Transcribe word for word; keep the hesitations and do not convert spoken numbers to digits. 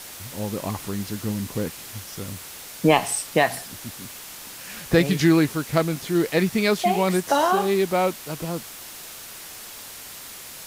all the offerings are going quick. So yes, yes. Thank Great. you, Julie, for coming through. Anything else Thanks, you wanted to Bob. say about about